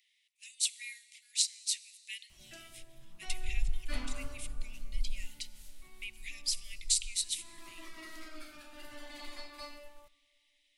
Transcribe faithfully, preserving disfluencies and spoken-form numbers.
Those rare persons who have been in love and who have not completely forgotten it yet may perhaps find excuses for me.